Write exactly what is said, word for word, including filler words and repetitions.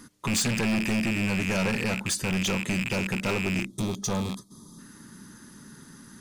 consente agli utenti di navigare e acquistare giochi dal catalogo di Electronic